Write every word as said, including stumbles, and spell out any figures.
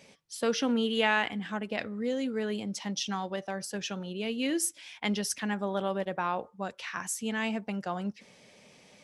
social media and how to get really, really intentional with our social media use, and just kind of a little bit about what Cassie and I have been going through